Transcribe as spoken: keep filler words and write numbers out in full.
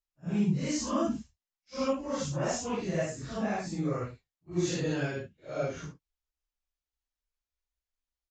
I mean, this month, Trump forced West Point cadets to come back to New York, which had been a, a